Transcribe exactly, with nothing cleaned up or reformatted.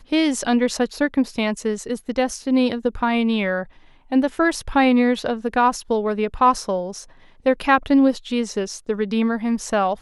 His, under such circumstances, is the destiny of the pioneer, and the first pioneers of the gospel were the apostles. Their captain was Jesus, the Redeemer himself.